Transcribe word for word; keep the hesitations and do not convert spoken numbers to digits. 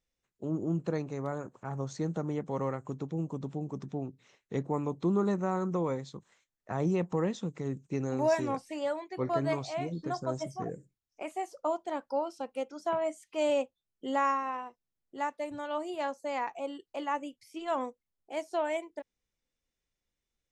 un, un tren que va a doscientas millas por hora, cutupum, cutupum, cutupum. Eh, cuando tú no le das dando eso, ahí es por eso que tiene Bueno, ansiedad, sí, es un tipo porque él de... no eh, siente no, esa porque eso, necesidad. esa es otra cosa, que tú sabes que la, la tecnología, o sea, el, el- la adicción, eso entra